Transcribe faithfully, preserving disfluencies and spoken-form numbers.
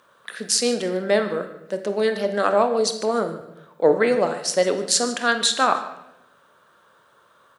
could seem to remember that the wind had not always blown, or realize that it would sometime stop.